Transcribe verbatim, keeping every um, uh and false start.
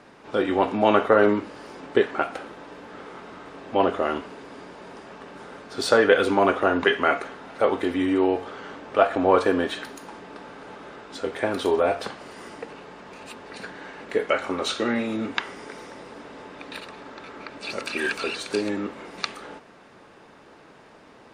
that you want monochrome bitmap. Monochrome. So save it as monochrome bitmap. That will give you your black and white image. So cancel that. Get back on the screen. Hopefully it's focused in.